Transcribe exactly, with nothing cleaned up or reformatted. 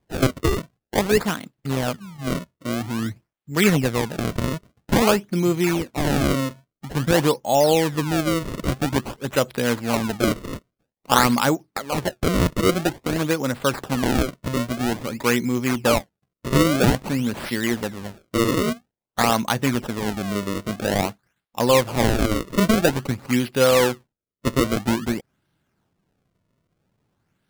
Every time. Yeah. Mm-hmm. What do you think of it? I like the movie. Um, compared to all of the movies, I think it's, it's up there as one of the best. Um, I, I was a big fan of it when it first came out. It was a great movie, but watching the series of it, um, I think it's a really good movie. Uh, I love how people get confused though.